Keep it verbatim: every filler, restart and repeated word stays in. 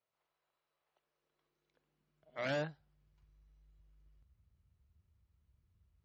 ع